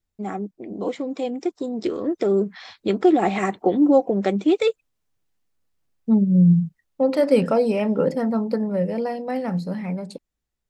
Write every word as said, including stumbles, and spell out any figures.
nạm bổ sung thêm chất dinh dưỡng từ những cái loại hạt cũng vô cùng cần thiết ấy. Ừ. Nếu thế thì có gì em gửi thêm thông tin về cái lấy máy làm sữa hạt cho chị.